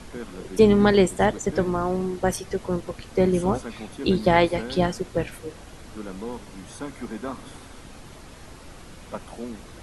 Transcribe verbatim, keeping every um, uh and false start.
Tiene un malestar, se toma un vasito con un poquito de limón y ya ella queda súper full. De la mort du saint curé d'Ars, patron